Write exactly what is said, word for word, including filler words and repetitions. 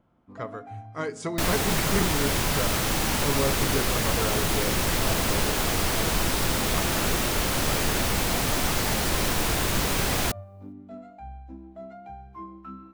cover. All right, so we might be doing this uh, unless we get some other ideas.